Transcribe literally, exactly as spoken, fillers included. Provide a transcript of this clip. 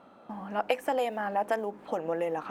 อ๋อ แล้วเอกซเรย์มาแล้วจะรู้ผลหมดเลยเหรอคะ?